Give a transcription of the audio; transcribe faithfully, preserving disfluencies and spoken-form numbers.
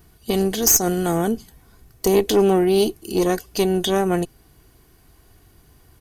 என்று சொன்னான். தேற்றுமொழி இறக்கின்ற மணி